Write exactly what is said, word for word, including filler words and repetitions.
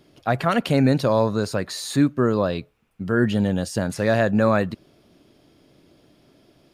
I kind of came into all of this like super like virgin in a sense. Like I had no idea